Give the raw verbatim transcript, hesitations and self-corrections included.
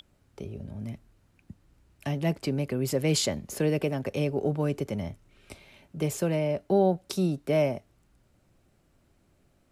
っていうのをね、I'd like to make a reservation、 それだけなんか英語覚えててね。でそれを聞いて